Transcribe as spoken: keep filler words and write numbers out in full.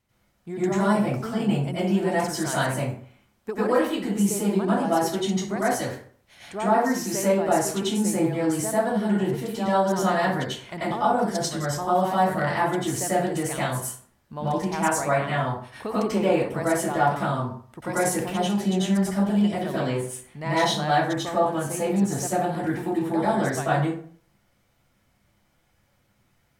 You're driving, cleaning, and even exercising. But what if you could be saving money by switching to Progressive? Drivers who save by switching save nearly seven hundred fifty dollars on average, and auto customers qualify for an average of seven discounts. Multitask right now. Quote today at Progressive dot com. Progressive Casualty Insurance Company and Affiliates. National average twelve-month savings of seven hundred forty-four dollars by new...